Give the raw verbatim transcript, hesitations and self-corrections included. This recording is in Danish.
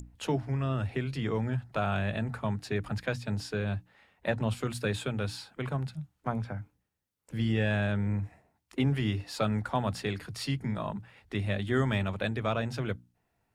to hundrede heldige unge, der ankom til prins Christians atten-års fødselsdag i søndags. Velkommen til. Mange tak. Vi, øh, inden vi sådan kommer til kritikken om det her Euroman og hvordan det var derinde, så vil jeg